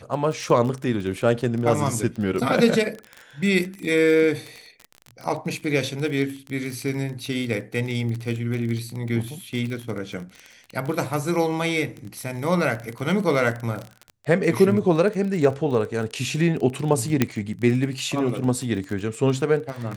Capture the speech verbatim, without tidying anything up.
Ama şu anlık değil hocam. Şu an kendimi hazır Tamamdır. hissetmiyorum. Sadece bir e, altmış bir yaşında bir birisinin şeyiyle, deneyimli, tecrübeli birisinin Hı hı. göz şeyiyle soracağım. Ya burada hazır olmayı sen ne olarak, ekonomik olarak mı Hem ekonomik düşünüyorsun? olarak hem de yapı olarak, yani kişiliğin Hı, oturması gerekiyor. Belirli bir kişiliğin Anladım. oturması gerekiyor hocam. Sonuçta ben Tamam.